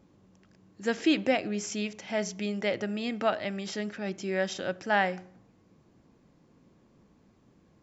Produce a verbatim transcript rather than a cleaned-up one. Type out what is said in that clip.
the feedback received has been that the main board admission criteria should apply